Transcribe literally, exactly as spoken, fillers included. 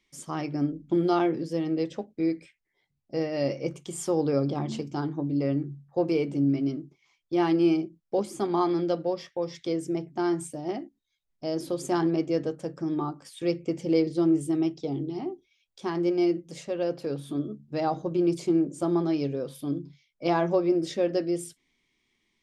saygın. Bunlar üzerinde çok büyük e, etkisi oluyor gerçekten hobilerin, hobi edinmenin. Yani boş zamanında boş boş gezmektense e, sosyal medyada takılmak, sürekli televizyon izlemek yerine kendini dışarı atıyorsun veya hobin için zaman ayırıyorsun. Eğer hobin dışarıda bir